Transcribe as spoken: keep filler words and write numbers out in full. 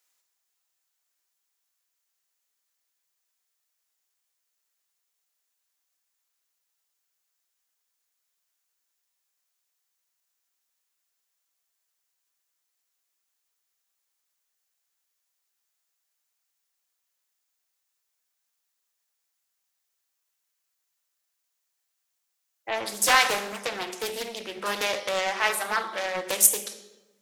Eee, rica ederim, ne demek. Dediğim gibi, böyle, eee, her zaman, eee, destek